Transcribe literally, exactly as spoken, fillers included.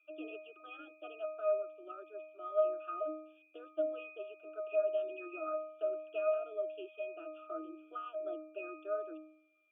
And if you plan on setting up fireworks large or small at your house, there's some ways that you can prepare them in your yard. So scout out a location that's hard and flat, like bare dirt or